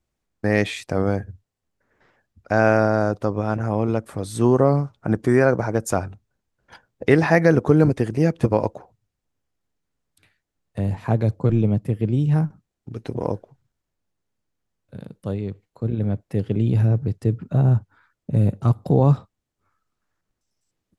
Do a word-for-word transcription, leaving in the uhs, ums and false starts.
ماشي تمام. آه طب انا هقول لك فزورة، هنبتدي لك بحاجات سهلة. ايه الحاجة اللي كل ما تغليها بتبقى اقوى؟ آه، حاجة كل ما تغليها. بتبقى اقوى. آه، طيب كل ما بتغليها بتبقى آه، أقوى.